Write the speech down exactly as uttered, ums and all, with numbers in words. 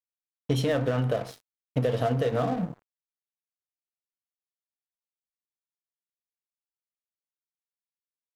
Piscina de plantas. Interesante, ¿no?